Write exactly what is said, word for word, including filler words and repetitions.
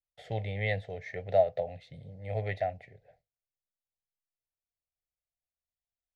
书里面所学不到的东西，你会不会这样觉得？